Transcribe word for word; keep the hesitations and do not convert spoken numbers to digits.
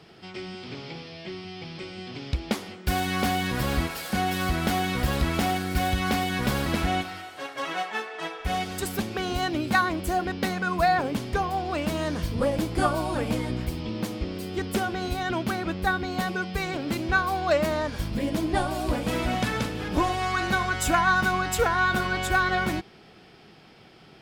Just look me in the eye and tell me, baby, where are you going? Where you going? You tell me in a way without me ever really knowing. Really knowing. Oh, I know I try, know I try, know I try to